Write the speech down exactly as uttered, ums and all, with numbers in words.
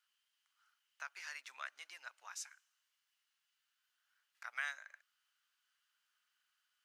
Tapi hari Jumatnya dia nggak puasa. Karena